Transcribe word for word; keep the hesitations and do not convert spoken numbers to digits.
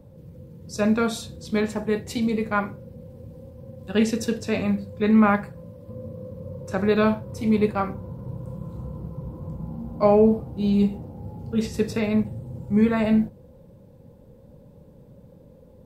Sandoz smertetablet ti milligram, risatriptan, Glenmark tabletter ti milligram, og i risatriptan Mylan